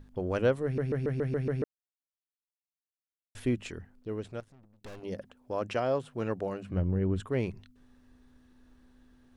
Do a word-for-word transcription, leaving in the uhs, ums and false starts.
But whatever he future, there was nothing done yet, while Giles Winterbourne's memory was green.